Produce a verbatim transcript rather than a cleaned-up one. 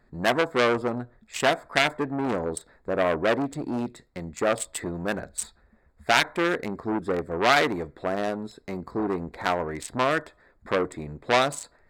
never frozen, chef-crafted meals that are ready to eat in just two minutes. Factor includes a variety of plans, including Calorie Smart, Protein Plus,